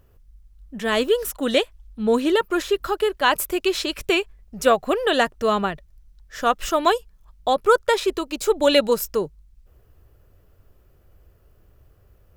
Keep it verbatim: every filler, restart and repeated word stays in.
Driving স্কুলে মহিলা প্রশিক্ষকের কাছ থেকে শিখতে জঘন্য লাগত আমার। সবসময়ই অপ্রত্যাশিত কিছু বলে বসত।